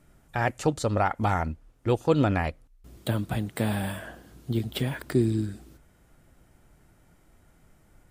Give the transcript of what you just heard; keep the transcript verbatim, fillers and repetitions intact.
អាចឈប់សម្រាកបានលោកហ៊ុនម៉ាណែតតាមផែនការយើងចាស់គឺ